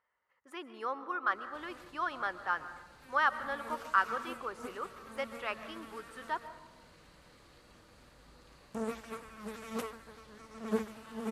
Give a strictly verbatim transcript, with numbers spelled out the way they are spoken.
যে নিয়মবোৰ মানিবলৈ কিয় ইমান টান মই আপোনালোকক আগতেই কৈছিলোঁ যে ট্ৰেকিং বুট জোতা